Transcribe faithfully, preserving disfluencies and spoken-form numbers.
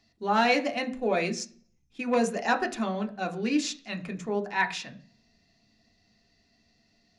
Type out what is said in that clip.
Lithe and poised, he was the epitome of leashed and controlled action.